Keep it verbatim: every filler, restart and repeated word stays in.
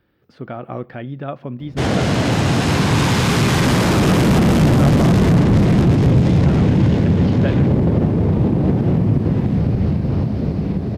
sogar Al-Qaida von diesen